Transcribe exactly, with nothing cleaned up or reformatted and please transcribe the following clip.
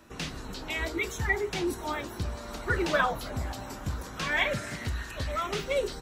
and make sure everything's going pretty well for them. All right? Come along with me.